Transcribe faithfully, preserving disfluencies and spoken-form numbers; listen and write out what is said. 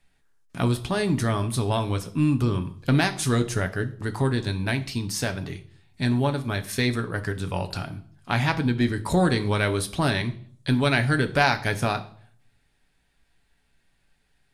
I was playing drums along with MBOOM, a Max Roach record recorded in nineteen seventy, and one of my favorite records of all time. I happened to be recording what I was playing, and when I heard it back, I thought,